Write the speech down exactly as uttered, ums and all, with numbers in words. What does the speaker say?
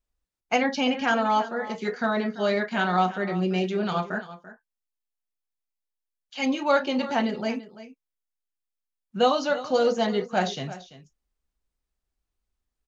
Entertain a counteroffer if your current employer counteroffered and we made you an offer. Can you work independently? Those are close-ended questions.